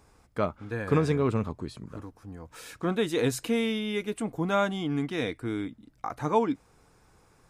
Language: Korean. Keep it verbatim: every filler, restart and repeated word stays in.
네. 그런 생각을 저는 갖고 있습니다. 그렇군요. 그런데 이제 에스케이에게 좀 고난이 있는 게 그 다가올